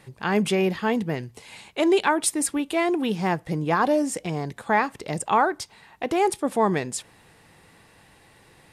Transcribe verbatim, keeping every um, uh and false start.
I'm Jade Hindman. In the arts this weekend, we have piñatas and craft as art, a dance performance